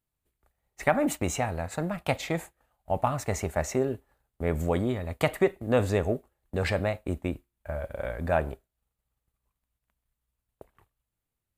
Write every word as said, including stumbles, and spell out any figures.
C'est quand même spécial, là. Seulement quatre chiffres, on pense que c'est facile, mais vous voyez, la quatre huit neuf zéro n'a jamais été euh, gagnée.